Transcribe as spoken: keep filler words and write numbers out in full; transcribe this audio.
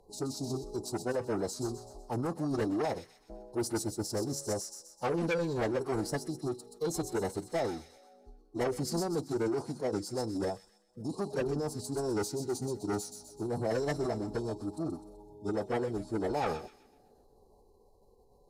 se exhortó a la población a no acudir al lugar, pues los especialistas aún deben evaluar con exactitud el sector afectado. La Oficina Meteorológica de Islandia dijo que había una fisura de doscientos metros en las laderas de la montaña Krútur, de la cual emergió la lava.